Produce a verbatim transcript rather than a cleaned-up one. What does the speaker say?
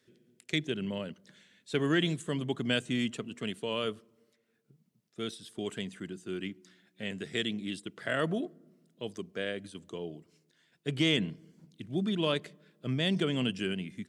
Keep that in mind. So we're reading from the book of Matthew, chapter twenty-five, verses fourteen through to thirty, and the heading is the parable of the bags of gold. Again, it will be like a man going on a journey who